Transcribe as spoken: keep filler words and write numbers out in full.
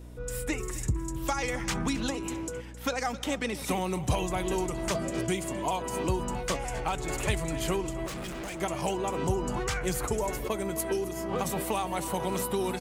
Sticks, fire, we lit. Feel like I'm camping and shit. Throwing them poles like Luda. This beef from August, Luda. I just came from the jeweler. Got a whole lot of moolah. In school, I was fucking the tutors. I was so fly, I might fuck on the stewardess.